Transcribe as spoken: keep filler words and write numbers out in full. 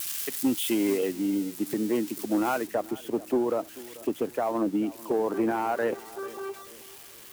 tecnici e di dipendenti comunali, capi struttura che cercavano di coordinare